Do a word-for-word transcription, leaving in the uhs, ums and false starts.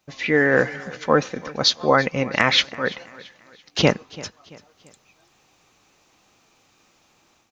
If your fourth was born in Ashford, Kent.